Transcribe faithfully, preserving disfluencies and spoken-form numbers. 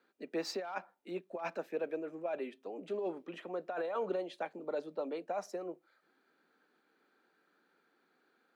I P C A e quarta-feira vendas no varejo. Então, de novo, política monetária é um grande destaque no Brasil também, está sendo